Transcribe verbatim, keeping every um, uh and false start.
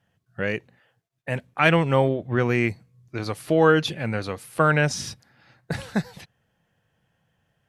right? And I don't know really, there's a forge and there's a furnace.